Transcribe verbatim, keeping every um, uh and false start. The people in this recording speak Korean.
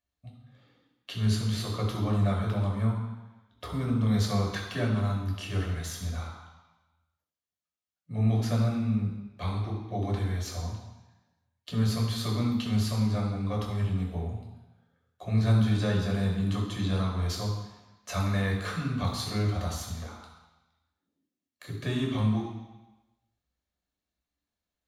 김일성 주석과 두 번이나 회동하며 통일운동에서 특기할 만한 기여를 했습니다. 문 목사는 방북보고대회에서 김일성 주석은 김일성 장군과 동일인이고 공산주의자 이전의 민족주의자라고 해서 장내에 큰 박수를 받았습니다. 그때 이 방북